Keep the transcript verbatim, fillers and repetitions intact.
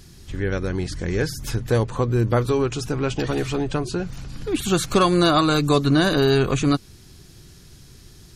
Właściwie Rada Miejska jest. Te obchody bardzo uroczyste w Lesznie, panie przewodniczący? Myślę, że skromne, ale godne. osiemnastego